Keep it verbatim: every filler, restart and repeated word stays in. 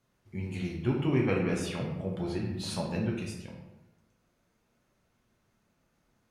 Une grille d'auto-évaluation composée d'une centaine de questions.